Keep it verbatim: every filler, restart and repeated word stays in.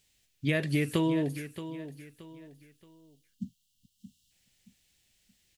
यार ये तो